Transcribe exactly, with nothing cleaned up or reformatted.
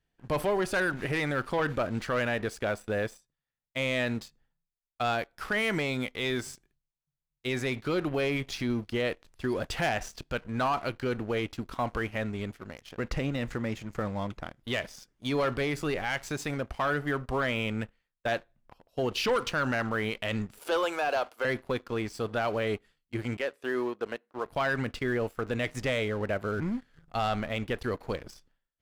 before we started hitting the record button, Troy and I discussed this, and uh, cramming is is a good way to get through a test, but not a good way to comprehend the information. Retain information for a long time. Yes. You are basically accessing the part of your brain that holds short-term memory and filling that up very quickly so that way you can get through the required material for the next day or whatever, mm-hmm. um, and get through a quiz.